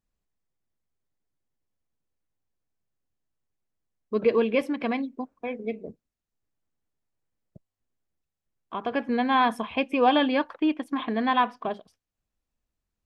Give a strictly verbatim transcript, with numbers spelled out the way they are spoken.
والج- والجسم كمان يكون كويس جدا. اعتقد ان انا صحتي ولا لياقتي تسمح ان انا العب سكواش اصلا.